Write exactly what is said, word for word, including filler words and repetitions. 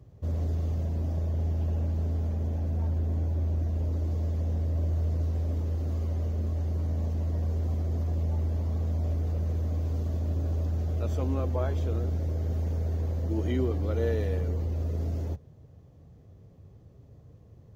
Nós somos na baixa, né? O rio agora é